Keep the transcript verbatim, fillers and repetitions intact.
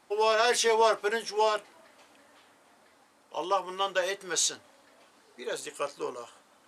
Var, her şey var, pirinç var. Allah bundan da etmesin. Biraz dikkatli olalım.